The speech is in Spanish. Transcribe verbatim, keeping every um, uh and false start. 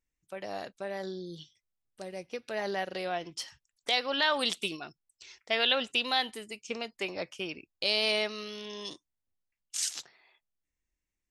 para, para el, ¿para qué? Para la revancha. Te hago la última. Te hago la última antes de que me tenga que ir. Em,